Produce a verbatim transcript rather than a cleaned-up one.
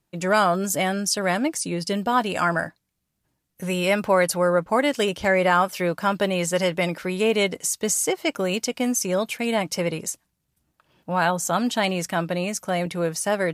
drones, and ceramics used in body armor. The imports were reportedly carried out through companies that had been created specifically to conceal trade activities. While some Chinese companies claim to have severed